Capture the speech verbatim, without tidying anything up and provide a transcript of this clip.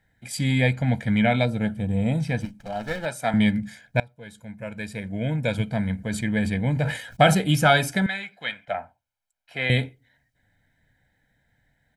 Sí, hay como que mirar las referencias y todas esas, también las puedes comprar de segunda, eso también pues sirve de segunda. Parce, ¿y sabes qué me di cuenta? Que